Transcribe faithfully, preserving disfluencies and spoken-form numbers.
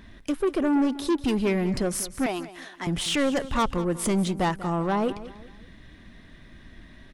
If we could only keep you here until spring, I'm sure that Papa would send you back all right.